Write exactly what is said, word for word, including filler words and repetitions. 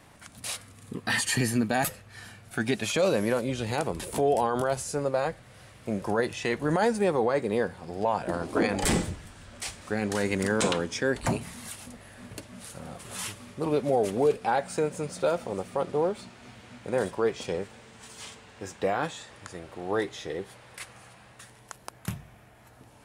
Ashtrays in the back. Forget to show them. You don't usually have them. Full armrests in the back. In great shape. Reminds me of a Wagoneer a lot, or a Grand, Grand Wagoneer or a Cherokee. Um, a little bit more wood accents and stuff on the front doors. And they're in great shape. This dash is in great shape.